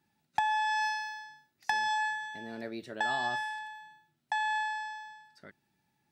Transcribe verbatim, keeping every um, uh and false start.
See? And then whenever you turn it off, it's hard.